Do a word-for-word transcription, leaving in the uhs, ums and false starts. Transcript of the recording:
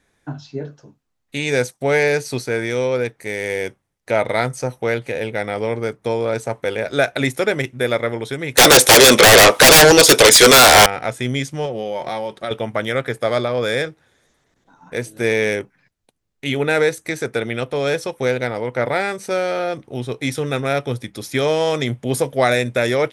Ah, cierto. Y después sucedió de que Carranza fue el, que, el ganador de toda esa pelea. La, la historia de, de la Revolución Mexicana está bien rara. Cada uno se traiciona a, a sí mismo o a, al compañero que estaba al lado de él. Ah, qué Este, locura. y una vez que se terminó todo eso, fue el ganador Carranza, uso- hizo una nueva constitución, impuso cuarenta y ocho